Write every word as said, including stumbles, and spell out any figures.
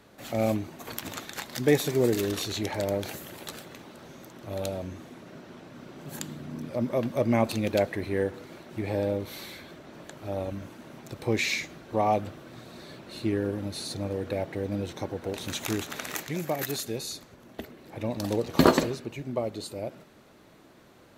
Um, basically what it is, is you have um, a, a mounting adapter here. You have um, the push rod here, and this is another adapter, and then there's a couple bolts and screws. You can buy just this. I don't remember what the cost is, but you can buy just that.